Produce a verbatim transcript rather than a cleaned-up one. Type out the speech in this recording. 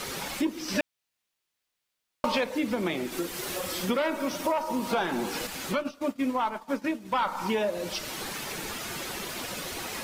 E precisamos, objetivamente, se durante os próximos anos vamos continuar a fazer debates e a